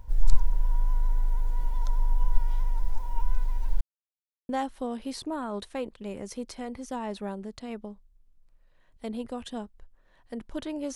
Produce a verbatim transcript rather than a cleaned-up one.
Therefore he smiled faintly as he turned his eyes round the table. Then he got up, and putting his